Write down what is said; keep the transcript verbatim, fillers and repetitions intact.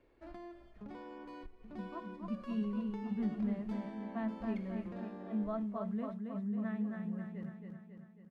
became a business, bestseller, and was published in nine languages.